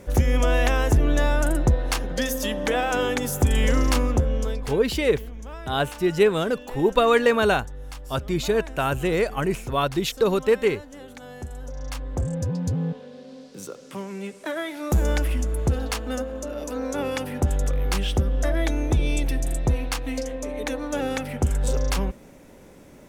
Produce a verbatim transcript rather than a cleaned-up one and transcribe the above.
Ты моя земля, без тебя не стою. होय शेफ, आजचे जेवण खूप आवडले मला. अतिशय ताजे आणि स्वादिष्ट होते ते.